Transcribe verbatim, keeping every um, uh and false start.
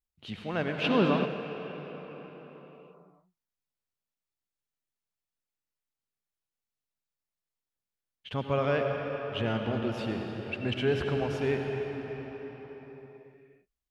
qui font la même chose, hein. Je t'en parlerai, j'ai un bon dossier. Mais je te laisse commencer.